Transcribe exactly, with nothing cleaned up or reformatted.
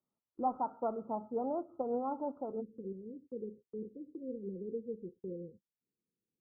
Las actualizaciones tenían que ser instaladas por expertos programadores de sistemas.